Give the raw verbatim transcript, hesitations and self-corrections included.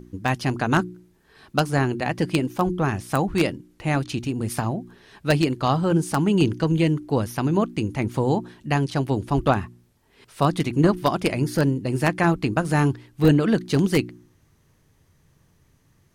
ba trăm ca mắc. Bắc Giang đã thực hiện phong tỏa sáu huyện theo chỉ thị mười sáu và hiện có hơn sáu mươi nghìn công nhân của sáu mươi mốt tỉnh, thành phố đang trong vùng phong tỏa. Phó Chủ tịch nước Võ Thị Ánh Xuân đánh giá cao tỉnh Bắc Giang vừa nỗ lực chống dịch,